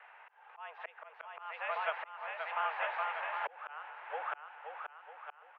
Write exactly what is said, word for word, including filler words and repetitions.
Fine sequence of passes. Ucha, ucha, ucha, ucha.